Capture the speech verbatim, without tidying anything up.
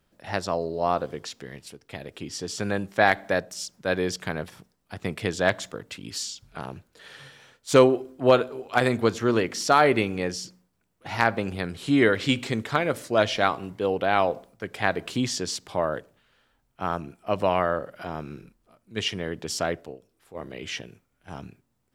has a lot of experience with catechesis, and in fact, that's that is kind of, I think, his expertise. Um, so what I think what's really exciting is having him here. He can kind of flesh out and build out the catechesis part um, of our um, missionary disciple formation. Um,